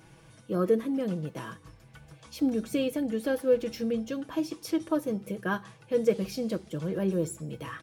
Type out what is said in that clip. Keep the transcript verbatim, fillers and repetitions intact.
팔십일 명입니다. 십육 세 이상 뉴사우스웨일즈 주민 중 팔십칠 퍼센트가 현재 백신 접종을 완료했습니다.